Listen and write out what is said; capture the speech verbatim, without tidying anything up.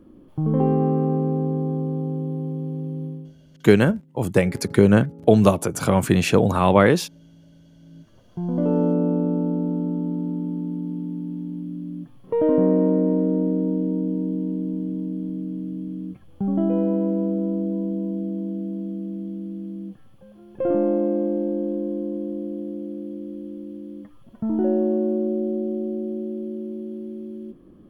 kunnen of denken te kunnen, omdat het gewoon financieel onhaalbaar is.